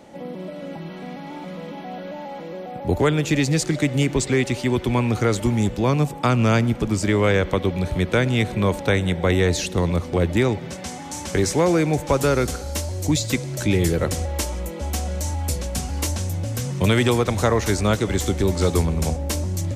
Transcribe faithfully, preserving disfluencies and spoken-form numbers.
Буквально через несколько дней после этих его туманных раздумий и планов она, не подозревая о подобных метаниях, но втайне боясь, что он охладел, прислала ему в подарок кустик клевера. Он увидел в этом хороший знак и приступил к задуманному.